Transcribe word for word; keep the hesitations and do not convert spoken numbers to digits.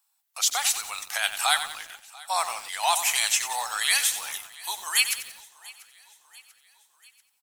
Especially when it's pad thai related. But on the off chance your order is late, Uber Eats